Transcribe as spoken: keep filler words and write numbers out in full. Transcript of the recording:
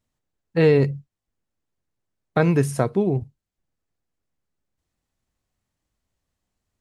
Eh, pan de sapú.